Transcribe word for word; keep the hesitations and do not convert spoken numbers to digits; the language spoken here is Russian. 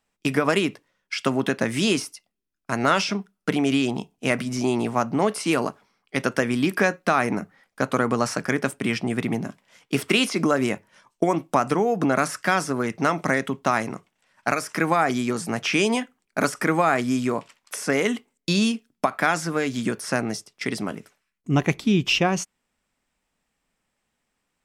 и говорит, что вот эта весть о нашем примирении и объединении в одно тело – это та великая тайна, которая была сокрыта в прежние времена. И в третьей главе он подробно рассказывает нам про эту тайну, раскрывая ее значение, раскрывая ее цель и показывая ее ценность через молитву. На какие части